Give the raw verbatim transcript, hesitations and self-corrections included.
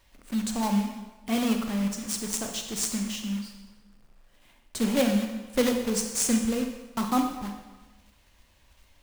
from Tom any acquaintance with such distinctions. To him, Philip was simply a humpback.